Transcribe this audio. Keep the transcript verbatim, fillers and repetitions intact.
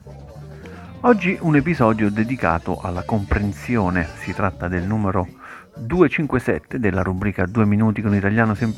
Oggi un episodio dedicato alla comprensione. Si tratta del numero duecentocinquantasette della rubrica due minuti con italiano semplice